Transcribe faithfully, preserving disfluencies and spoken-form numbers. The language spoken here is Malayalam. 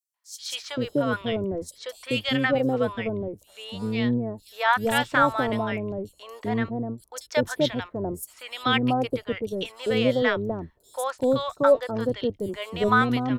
ശിശുവിഭവങ്ങൾ, ശുദ്ധീകരണ വിഭവങ്ങൾ, വീഞ്ഞ്, യാത്രാ സാമാനങ്ങൾ, ഇന്ധനം, ഉച്ചഭക്ഷണം, സിനിമാ ടിക്കറ്റുകൾ എന്നിവയെല്ലാം കോസ്റ്റ്കോ അംഗത്വത്തിൽ ഗണ്യമാംവിധം